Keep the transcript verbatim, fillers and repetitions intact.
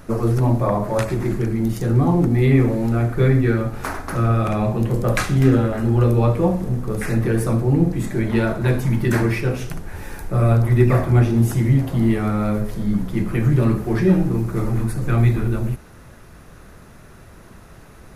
Heureusement par rapport à ce qui était prévu initialement, mais on accueille euh, en contrepartie un nouveau laboratoire, donc c'est intéressant pour nous puisqu'il y a l'activité de recherche euh, du département génie civil qui, euh, qui, qui est prévue dans le projet, hein, donc, euh, donc ça permet d'amplifier.